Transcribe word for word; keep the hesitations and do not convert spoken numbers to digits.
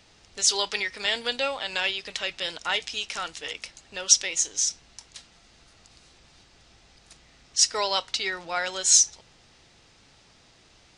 This will open your command window, and now you can type in ipconfig, no spaces. Scroll up to your wireless